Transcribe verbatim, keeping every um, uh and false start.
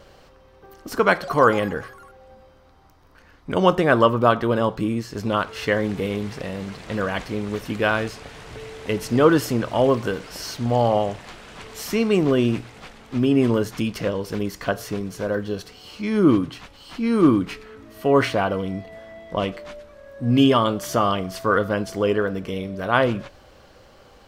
Let's go back to Coriander. You know, one thing I love about doing L Ps is not sharing games and interacting with you guys. It's noticing all of the small, seemingly meaningless details in these cutscenes that are just huge, huge foreshadowing, like neon signs for events later in the game that I